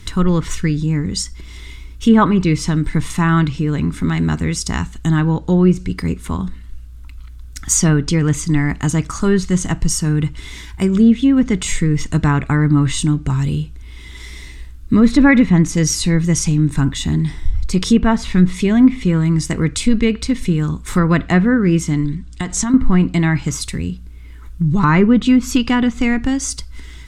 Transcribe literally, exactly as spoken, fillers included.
total of three years. He helped me do some profound healing from my mother's death, and I will always be grateful. So, dear listener, as I close this episode, I leave you with a truth about our emotional body. Most of our defenses serve the same function: to keep us from feeling feelings that were too big to feel for whatever reason at some point in our history. Why would you seek out a therapist?